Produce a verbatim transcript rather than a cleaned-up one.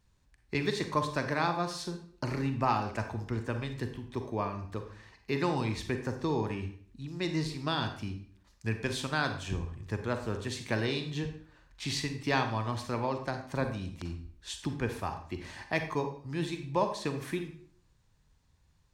E invece Costa Gravas ribalta completamente tutto quanto e noi spettatori immedesimati nel personaggio interpretato da Jessica Lange ci sentiamo a nostra volta traditi, stupefatti. Ecco, Music Box è un film